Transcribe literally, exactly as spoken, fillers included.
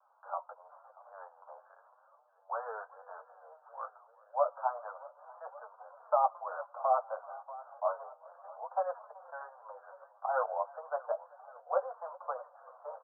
companies' security measures? Where do their V eights work? What kind of systems and software and processes are they using? What kind of security measures, firewalls, things like that? What is in place to